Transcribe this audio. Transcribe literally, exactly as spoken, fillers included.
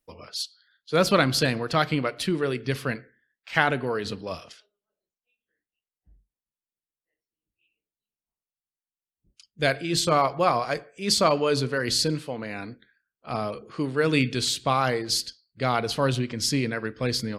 of us. So that's what I'm saying. We're talking about two really different categories of love. That Esau, well, I, Esau was a very sinful man uh, who really despised God, as far as we can see in every place in the